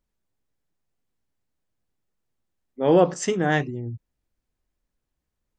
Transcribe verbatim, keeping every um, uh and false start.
ما هو بسين عادي يعني.